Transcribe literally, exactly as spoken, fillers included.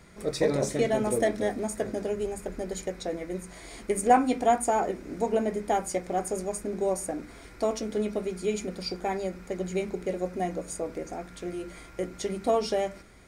otwiera, to otwiera następne, drogi, następne drogi i następne doświadczenia. Więc, więc dla mnie praca, w ogóle medytacja, praca z własnym głosem, to o czym tu nie powiedzieliśmy, to szukanie tego dźwięku pierwotnego w sobie, tak? Czyli, czyli to, że